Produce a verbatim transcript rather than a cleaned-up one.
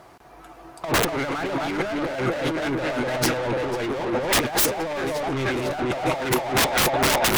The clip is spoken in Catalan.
El programari lliure garanteix una integritat del proveïdor gràcies a la disponibilitat del codi font.